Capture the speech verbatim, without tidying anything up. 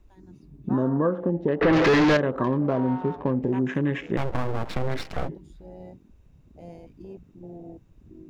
Members can check and track their account balances, contribution history, and transaction history.